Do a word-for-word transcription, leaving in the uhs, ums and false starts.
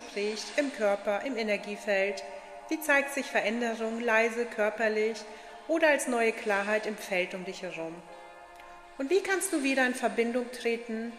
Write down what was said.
spricht, im Körper, im Energiefeld? Wie zeigt sich Veränderung leise, körperlich oder als neue Klarheit im Feld um dich herum? Und wie kannst du wieder in Verbindung treten